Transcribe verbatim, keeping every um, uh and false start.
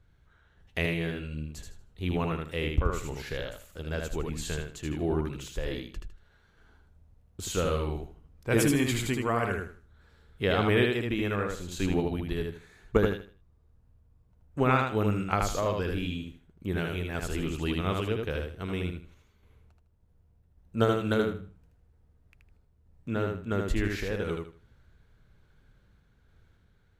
and he wanted a personal chef, and that's what he sent to Oregon State. So that's an interesting rider. Yeah, I mean, it, it'd be interesting to see what we did. But when I when I saw that he, you know, he announced that he was leaving, I was like, okay. I mean, no, no, no, no tears shed over.